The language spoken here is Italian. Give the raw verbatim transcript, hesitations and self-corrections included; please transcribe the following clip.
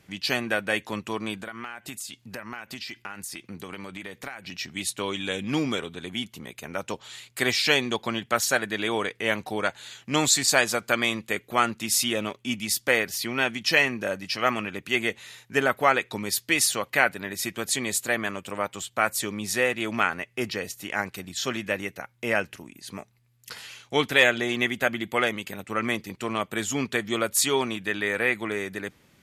Vicenda dai contorni drammatici, drammatici, anzi dovremmo dire tragici, visto il numero delle vittime che è andato crescendo con il passare delle ore e ancora non si sa esattamente quanti siano i dispersi. Una vicenda, dicevamo, nelle pieghe della quale, come spesso accade nelle situazioni estreme, hanno trovato spazio miserie umane e gesti anche di solidarietà e altruismo. Oltre alle inevitabili polemiche, naturalmente, intorno a presunte violazioni delle regole delle